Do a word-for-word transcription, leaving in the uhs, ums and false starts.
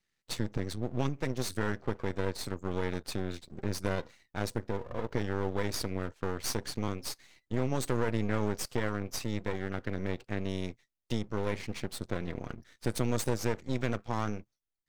two things. One thing just very quickly that it's sort of related to is, is that aspect of, okay, you're away somewhere for six months. You almost already know it's guaranteed that you're not going to make any deep relationships with anyone. So it's almost as if even upon